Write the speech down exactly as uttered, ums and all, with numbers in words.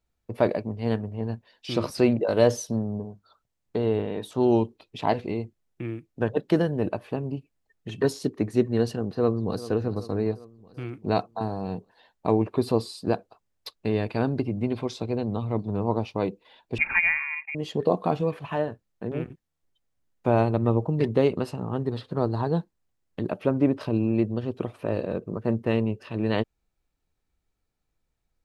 يفاجئك من هنا من هنا، مم. شخصية، رسم، إيه، صوت، مش عارف ايه. مم. ده غير كده ان الافلام دي مش بس بتجذبني مثلا بسبب المؤثرات البصرية، مم. لا آه، او القصص، لا، هي كمان بتديني فرصة كده ان اهرب من الواقع شوية، بس مش متوقع اشوفها في الحياة، فاهمني؟ مم. فلما بكون متضايق مثلا أو عندي مشاكل ولا حاجة، الافلام دي بتخلي دماغي تروح في في مكان تاني، تخليني